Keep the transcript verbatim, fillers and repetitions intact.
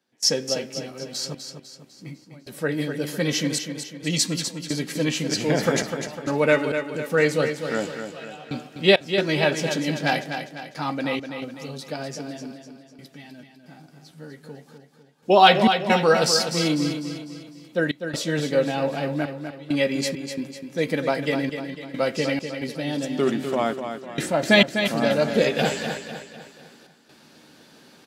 said like, you know, it was some, some, some, the phrase, the finishing, the Eastman music finishing school or whatever the phrase was. Right, right. Yeah, it certainly had such an impact, combination of those guys and then these band. It's very cool. Well, I do remember us being thirty, thirty years ago now. I remember being at Eastman, thinking about getting about getting these band. And thirty-five. Thank, thank you for that update.